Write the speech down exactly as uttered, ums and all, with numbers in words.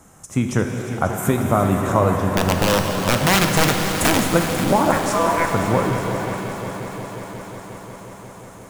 teacher at Fig Valley College in Edinburgh. Man, tell us, like, what actually happened? What,